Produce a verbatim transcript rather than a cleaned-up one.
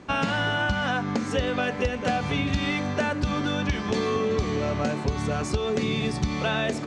Ah, cê vai tentar fingir que tá tudo de boa, vai forçar sorriso pra esconder.